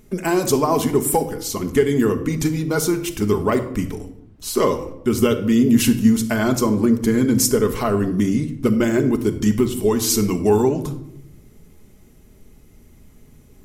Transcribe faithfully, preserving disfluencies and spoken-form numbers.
Ads allows you to focus on getting your B two B message to the right people. So, does that mean you should use ads on LinkedIn instead of hiring me, the man with the deepest voice in the world?